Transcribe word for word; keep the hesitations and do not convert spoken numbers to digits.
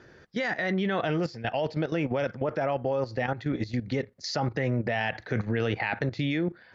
Yeah, and you know, and listen, ultimately what what that all boils down to is you get something that could really happen to you,